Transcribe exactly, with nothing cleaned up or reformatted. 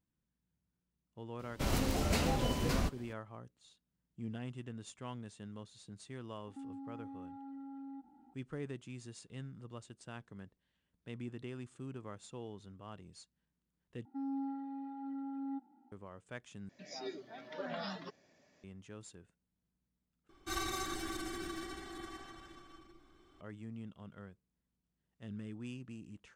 O Lord our God, offer thee our hearts, united in the strongness and most sincere love of brotherhood. We pray that Jesus in the Blessed Sacrament may be the daily food of our souls and bodies, that of our affections in Joseph, our union on earth, and may we be eternal.